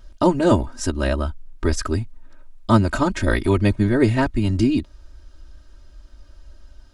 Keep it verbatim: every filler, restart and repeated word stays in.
"Oh no," said Layla, briskly. "On the contrary, it would make me very happy indeed."